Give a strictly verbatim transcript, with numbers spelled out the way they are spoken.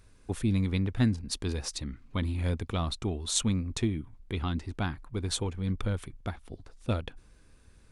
A feeling of independence possessed him when he heard the glass doors swing to behind his back with a sort of imperfect baffled thud.